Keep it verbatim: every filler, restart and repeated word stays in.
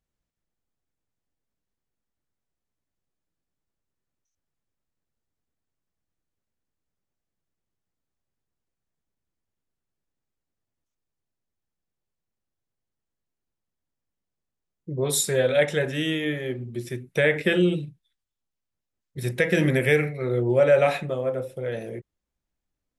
بص، هي الأكلة دي بتتاكل بتتاكل من غير ولا لحمة ولا فراخ.